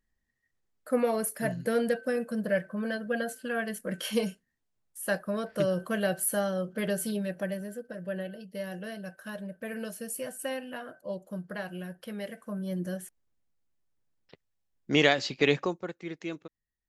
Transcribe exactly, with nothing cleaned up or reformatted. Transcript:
Como buscar Mm. dónde puedo encontrar como unas buenas flores porque está como todo colapsado, pero sí, me parece súper buena la idea lo de la carne, pero no sé si hacerla o comprarla. ¿Qué me recomiendas? Mira, si querés compartir tiempo